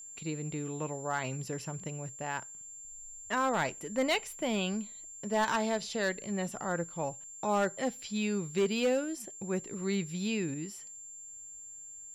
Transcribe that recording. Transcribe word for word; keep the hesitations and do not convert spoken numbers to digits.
Could even do little rhymes or something with that. All right, the next thing that I have shared in this article are a few videos with reviews